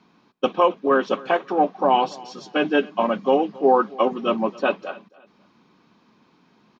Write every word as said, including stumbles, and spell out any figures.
The Pope wears a pectoral cross suspended on a gold cord over the mozzetta.